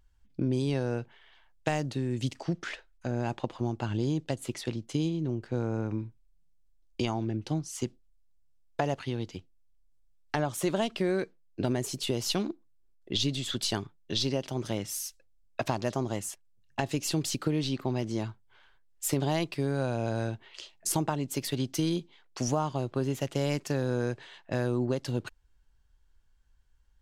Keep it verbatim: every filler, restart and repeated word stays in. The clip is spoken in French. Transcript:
mais euh, pas de vie de couple euh, à proprement parler, pas de sexualité, donc euh, et en même temps, c'est pas la priorité. Alors c'est vrai que dans ma situation, j'ai du soutien, j'ai de la tendresse, enfin de la tendresse, affection psychologique, on va dire. C'est vrai que, euh, sans parler de sexualité, pouvoir euh, poser sa tête euh, euh, ou être